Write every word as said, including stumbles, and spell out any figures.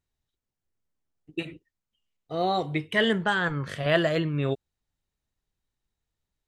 اه، بيتكلم بقى عن خيال علمي.